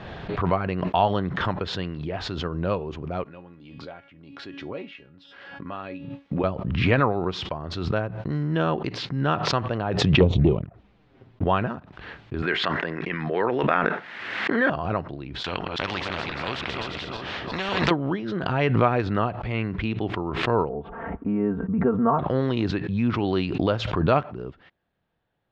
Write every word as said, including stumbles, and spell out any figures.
providing all-encompassing yeses or nos without knowing the exact unique situations, my, well, general response is that, no, it's not something I'd suggest doing. Why not? Is there something immoral about it? No, I don't believe so. At least not in most cases. No, the reason I advise not paying people for referrals is because not only is it usually less productive,